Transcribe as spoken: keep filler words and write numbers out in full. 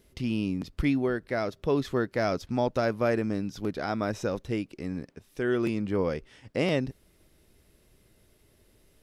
routines, pre-workouts, post-workouts, multivitamins, which I myself take and thoroughly enjoy. And